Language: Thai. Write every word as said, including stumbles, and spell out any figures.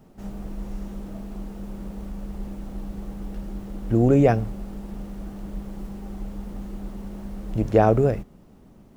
รู้หรือยังหยุดยาวด้วย